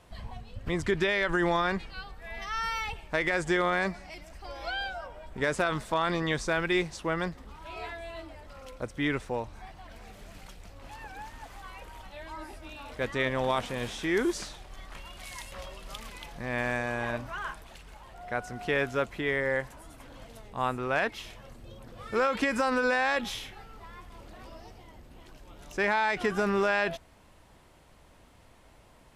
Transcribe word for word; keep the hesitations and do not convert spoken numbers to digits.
Means good day, everyone. Hi. How you guys doing? It's cold. You guys having fun in Yosemite swimming? That's beautiful. Got Daniel washing his shoes. And got some kids up here on the ledge. Hello, kids on the ledge. Say hi, kids on the ledge.